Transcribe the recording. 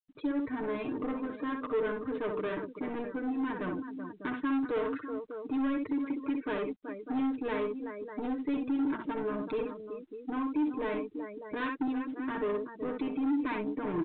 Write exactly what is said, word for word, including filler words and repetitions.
खाथियाव थानाय ग्रहसा खौरां फोसावग्रा चेनेलफोरनि मादाव Assam Tux, D Y three sixty five, news live, news eighteen Assam north east, north east live, राग निउज आरो प्रतिदिन टाइम दं।